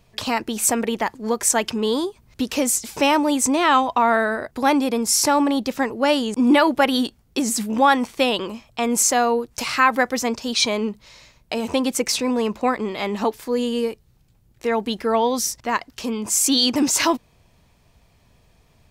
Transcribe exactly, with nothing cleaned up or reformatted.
can't be somebody that looks like me, because families now are blended in so many different ways. Nobody is one thing, and so to have representation, I think it's extremely important, and hopefully there'll be girls that can see themselves.